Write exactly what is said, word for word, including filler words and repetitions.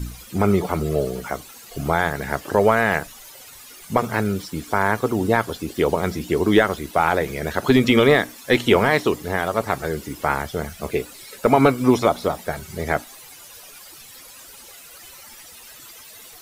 มันมีความงงครับผมว่านะครับเพราะว่าบางอันสีฟ้าก็ดูยากกว่าสีเขียวบางอันสีเขียวก็ดูยากกว่าสีฟ้าอะไรอย่างเงี้ยนะครับคือจริงๆแล้วเนี่ยไอ้เขียวง่ายสุดนะฮะแล้วก็ถัดมาเป็นสีฟ้าใช่ไหมโอเคแต่มันมันดูสลับสลับกันนะครับ